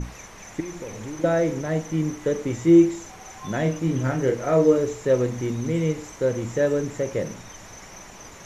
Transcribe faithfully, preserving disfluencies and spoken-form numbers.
fifth of July nineteen thirty-six, nineteen hundred hours seventeen minutes thirty-seven seconds.